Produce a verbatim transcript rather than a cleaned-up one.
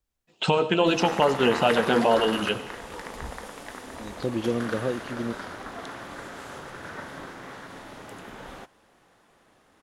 Torpil olayı çok fazla duruyor sancakların bağlı olunca. E, tabii canım, daha iki gün